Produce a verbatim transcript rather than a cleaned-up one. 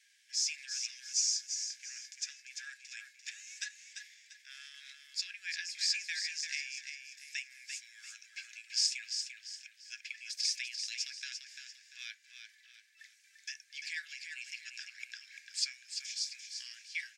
seen the results. You don't have to tell me directly. um, so anyway, as you see, there is a thing for the punies, you know, you know, the punies to stay in place like that, like that, but, but, uh, you can't really do anything with them right now. So, so just on here.